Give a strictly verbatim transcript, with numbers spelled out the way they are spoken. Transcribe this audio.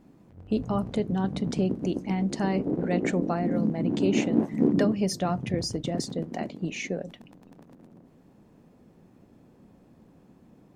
He opted not to take the antiretroviral medication, though his doctor suggested that he should.